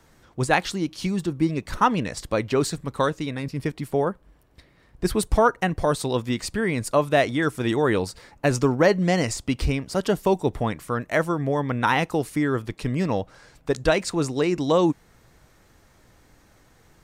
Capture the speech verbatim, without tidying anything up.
was actually accused of being a communist by Joseph McCarthy in nineteen fifty-four. This was part and parcel of the experience of that year for the Orioles, as the Red Menace became such a focal point for an ever more maniacal fear of the communal that Dykes was laid low